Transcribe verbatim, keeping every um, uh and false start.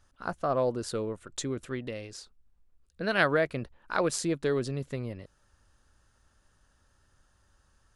I thought all this over for two or three days, and then I reckoned I would see if there was anything in it.